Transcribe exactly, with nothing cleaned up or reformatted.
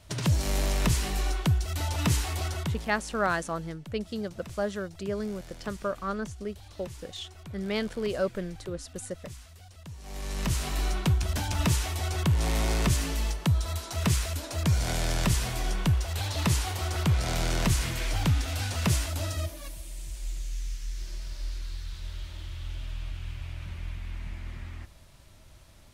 She cast her eyes on him, thinking of the pleasure of dealing with the temper honestly colfish and manfully open to a specific.